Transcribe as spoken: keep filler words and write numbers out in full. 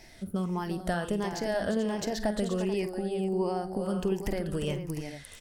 normalitate, în, acea, în aceeași categorie cu uh, cuvântul trebuie.